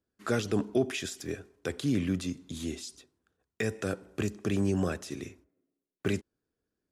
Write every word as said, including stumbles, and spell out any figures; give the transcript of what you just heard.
В каждом обществе такие люди есть. Это предприниматели.